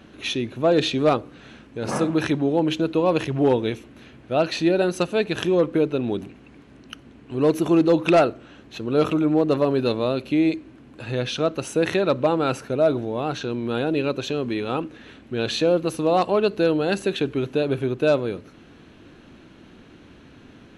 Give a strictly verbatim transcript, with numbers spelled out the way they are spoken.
שיקבע ישיבה יעסוק בחיבורו משנה תורה וחיבור עריף, ורק כשיהיה להם ספק יכריעו על פי התלמוד. ולא צריכו לדאוג כלל שהם לא יוכלו ללמוד דבר מדבר, כי הישרת השכל הבא מההשכלה הגבוהה, אשר מעיין יראת השם הבירה, מאשר את הסברה עוד יותר מהעסק של פרטי, בפרטי הוויות.